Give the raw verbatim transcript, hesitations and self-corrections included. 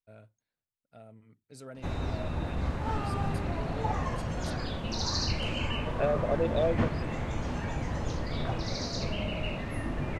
Uh, um, is there any? Um, I mean, I.